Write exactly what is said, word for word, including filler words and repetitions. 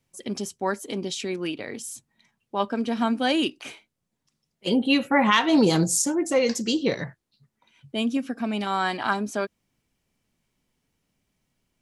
into sports industry leaders. Welcome, Jahan Blake. Thank you for having me. I'm so excited to be here. Thank you for coming on. I'm so